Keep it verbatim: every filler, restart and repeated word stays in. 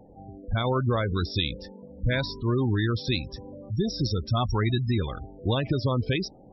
Power driver seat. Pass-through rear seat. This is a top-rated dealer. Like us on Facebook.